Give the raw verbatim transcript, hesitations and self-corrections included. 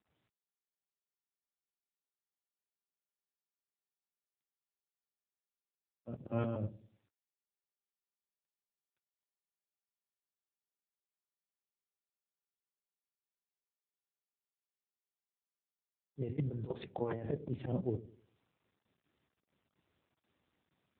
Uh, Jadi bentuk square disaut.